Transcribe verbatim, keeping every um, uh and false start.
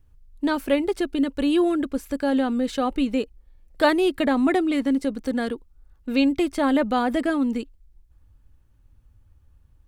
నా ఫ్రెండ్ చెప్పిన pre owned పుస్తకాలు అమ్మే షాపు ఇదే, కానీ ఇక్కడ అమ్మడం లేదని చెబుతున్నారు. వింటే చాలా బాధగా ఉంది.